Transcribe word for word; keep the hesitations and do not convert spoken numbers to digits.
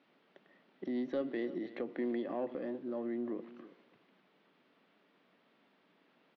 Elizabeth is dropping me off at Loring Road.